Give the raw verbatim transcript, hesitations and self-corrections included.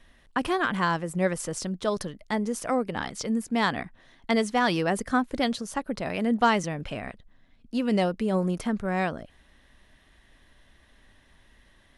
I cannot have his nervous system jolted and disorganized in this manner, and his value as a confidential secretary and adviser impaired, even though it be only temporarily.